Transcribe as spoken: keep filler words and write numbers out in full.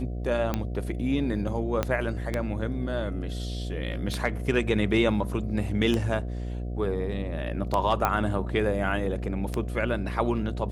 أنت متفقين إن هو فعلا حاجة مهمة، مش مش حاجة كده جانبية المفروض نهملها ونتغاضى عنها وكده يعني، لكن المفروض فعلا نحاول نطبق